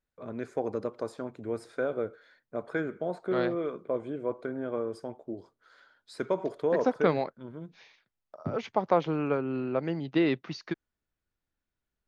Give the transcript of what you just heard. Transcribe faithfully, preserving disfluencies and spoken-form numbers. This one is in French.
un effort d'adaptation qui doit se faire. Et après, je pense Ouais, que ta vie va tenir euh, son cours. Je sais pas pour toi, après. exactement. Mhm. Euh, Je partage le- la même idée et puisque